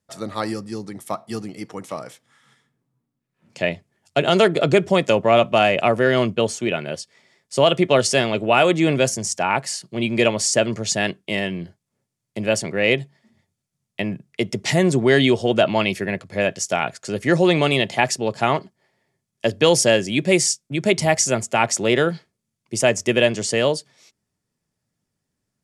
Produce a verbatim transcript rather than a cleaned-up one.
than high yield yielding yielding eight point five. Okay. Another a good point, though, brought up by our very own Bill Sweet on this. So a lot of people are saying, like, why would you invest in stocks when you can get almost seven percent in investment grade? And it depends where you hold that money if you're going to compare that to stocks. Because if you're holding money in a taxable account, as Bill says, you pay you pay taxes on stocks later, besides dividends or sales.